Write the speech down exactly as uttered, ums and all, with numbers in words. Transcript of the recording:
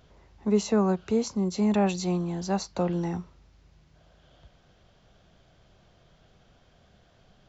веселая песня день рождения застольные